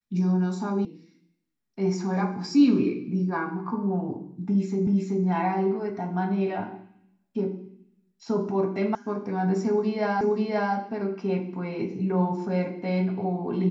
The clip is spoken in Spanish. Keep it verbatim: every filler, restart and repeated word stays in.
Yo no sabía eso era posible, digamos, como dice, diseñar algo de tal manera que soporte más por temas de seguridad, seguridad, pero que pues lo oferten o le